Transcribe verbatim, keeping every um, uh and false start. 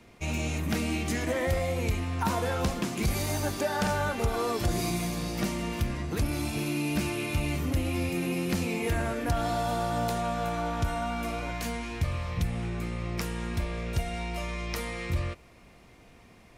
Leave me today, I don't give a damn of me. Leave me or not.